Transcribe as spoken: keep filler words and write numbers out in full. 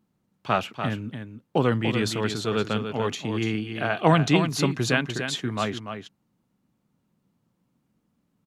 Pat, Pat in, in other media, media sources, sources other than R T E, uh, or indeed, or indeed some presenters, some presenters who might, who might